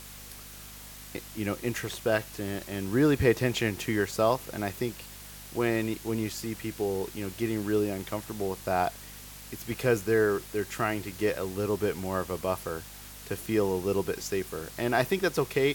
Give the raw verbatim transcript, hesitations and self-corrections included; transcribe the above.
you know, introspect and, and really pay attention to yourself. And I think when when you see people, you know, getting really uncomfortable with that, it's because they're they're trying to get a little bit more of a buffer to feel a little bit safer. And I think that's okay.